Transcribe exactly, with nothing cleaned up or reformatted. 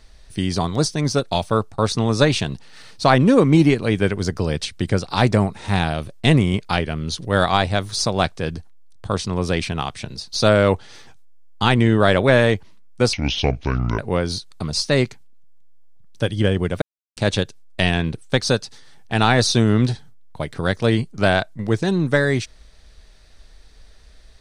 fees on listings that offer personalization. So I knew immediately that it was a glitch because I don't have any items where I have selected personalization options. So I knew right away this was something that was a mistake, that eBay would catch it and fix it. And I assumed, quite correctly, that within very